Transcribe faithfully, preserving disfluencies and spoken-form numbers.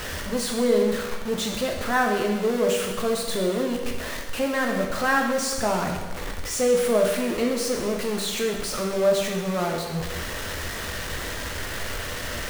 This wind, which had kept Prouty indoors for close to a week, came out of a cloudless sky, save for a few innocent-looking streaks on the western horizon.